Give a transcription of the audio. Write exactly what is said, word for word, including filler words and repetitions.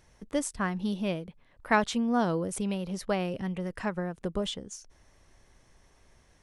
But this time he hid, crouching low as he made his way under the cover of the bushes.